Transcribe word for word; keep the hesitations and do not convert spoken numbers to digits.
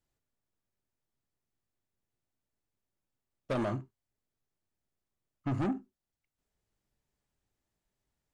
Tamam. Hı hı.